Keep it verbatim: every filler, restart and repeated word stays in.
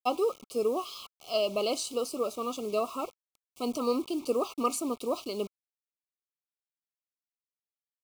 بعده تروح بلاش الأقصر وأسوان عشان الجو حر، فانت ممكن تروح مرسى مطروح لان